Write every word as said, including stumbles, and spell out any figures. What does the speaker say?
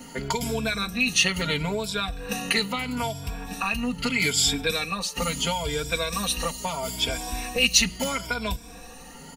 è come una radice velenosa che vanno a nutrirsi della nostra gioia, della nostra pace e ci portano